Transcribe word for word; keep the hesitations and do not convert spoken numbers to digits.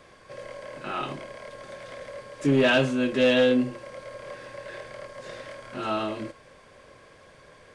Um, Three Eyes of the Dead. Um,